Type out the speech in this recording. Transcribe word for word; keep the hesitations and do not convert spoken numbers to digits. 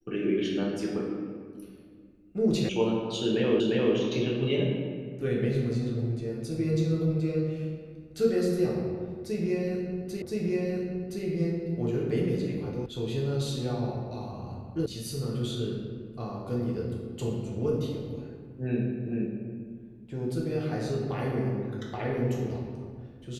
或者有一个什么样的机会？说呢？是没有是没有晋升空间？对，没什么晋升空间。这边晋升空间，这边是这样，这边这这边这边，我觉得北美这一块都，首先呢是要啊、呃其次呢就是啊、呃跟你的种族问题有关。嗯嗯就这边还是白人白人主导的，就是